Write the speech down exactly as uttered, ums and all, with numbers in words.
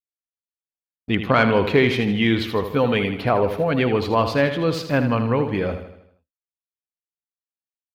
The prime location used for filming in California was Los Angeles and Monrovia.